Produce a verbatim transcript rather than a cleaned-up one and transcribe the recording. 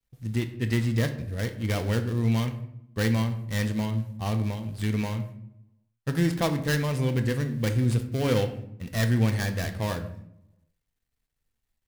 the, the Digidestined, right? You got Wergurumon, Greymon, Angemon, Agumon, Zudomon. Hercules Copy Terriermon's a little bit different, but he was a foil, and everyone had that card.